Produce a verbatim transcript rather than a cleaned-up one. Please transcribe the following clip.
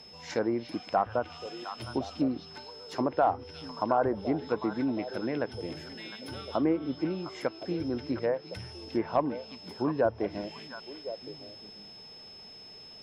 शरीर की ताकत, उसकी क्षमता हमारे दिन प्रतिदिन निखरने लगते हैं। हमें इतनी शक्ति मिलती है कि हम भूल जाते हैं